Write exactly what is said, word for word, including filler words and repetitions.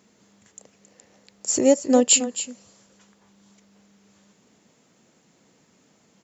цвет ночи